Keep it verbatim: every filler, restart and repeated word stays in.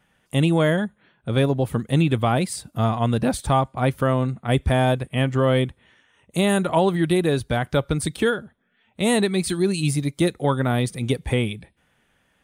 anywhere, available from any device uh, on the desktop, iPhone, iPad, Android, and all of your data is backed up and secure. And it makes it really easy to get organized and get paid.